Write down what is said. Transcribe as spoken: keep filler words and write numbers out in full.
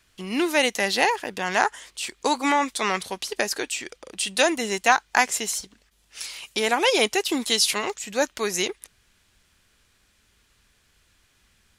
une nouvelle étagère, et bien là, tu augmentes ton entropie parce que tu, tu donnes des états accessibles. Et alors là, il y a peut-être une question que tu dois te poser.